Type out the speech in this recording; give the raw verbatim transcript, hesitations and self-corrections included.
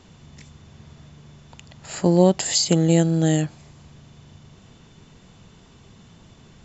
флот вселенная